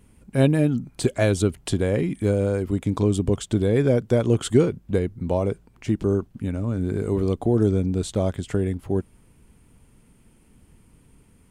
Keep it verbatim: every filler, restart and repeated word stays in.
And and to, as of today, uh, if we can close the books today, that, that looks good. They bought it cheaper, you know, over the quarter than the stock is trading for.